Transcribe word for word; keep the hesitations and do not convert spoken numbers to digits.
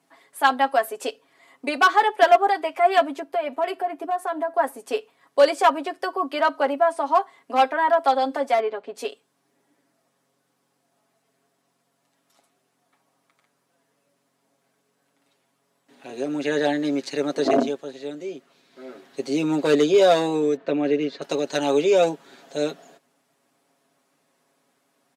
सामना को आसीचे। विवाहर प्रलोभन देखाई अभियुक्त एभली करिथिबा सामना को आसीचे। पुलिस अभियुक्त को गिरफ्त करिबा सह घटनार तदंत जारी रखिछि। आगे मुझे जानी मिछरे मत से झील फसी से मुझे कहली कि आम जदि सत कथा ना हो